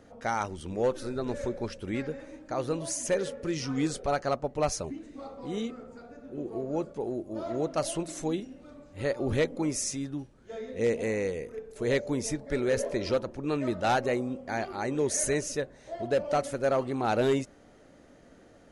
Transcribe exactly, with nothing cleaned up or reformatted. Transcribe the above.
carros, motos, ainda não foi construída, causando sérios prejuízos para aquela população. E o, o, outro, o, o outro assunto foi re, o reconhecido, é, é, foi reconhecido pelo S T J por unanimidade a, in, a, a inocência do deputado federal Guimarães.